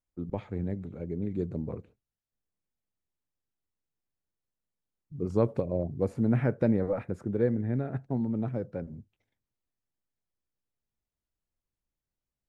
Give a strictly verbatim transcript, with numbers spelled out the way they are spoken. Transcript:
البحر هناك بيبقى جميل جدا برضه. بالظبط اه، بس من الناحيه التانيه بقى، احنا اسكندريه من هنا هم من الناحيه التانيه.